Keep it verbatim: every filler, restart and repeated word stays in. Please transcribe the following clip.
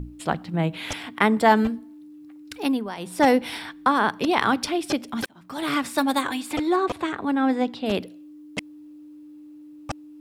it's like to me. And um, anyway, so uh, yeah, I tasted, I thought, I've got to have some of that. I used to love that when I was a kid.